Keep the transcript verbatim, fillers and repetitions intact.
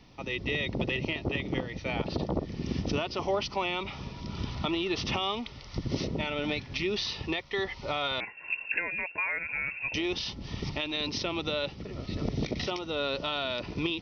how they dig, but they can't dig very fast. So that's a horse clam. I'm going to eat his tongue, and I'm going to make juice, nectar, uh, juice, and then some of the some of the uh, meat